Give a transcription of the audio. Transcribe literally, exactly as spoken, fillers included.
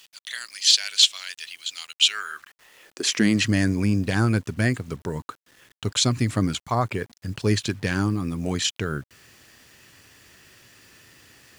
apparently satisfied that he was not observed. The strange man leaned down at the bank of the brook, took something from his pocket, and placed it down on the moist dirt.